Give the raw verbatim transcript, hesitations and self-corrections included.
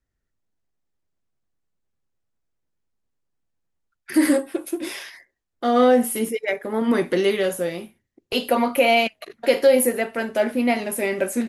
Oh, sí, sería como muy peligroso, ¿eh? Y como que lo que tú dices, de pronto al final no se ven resultados.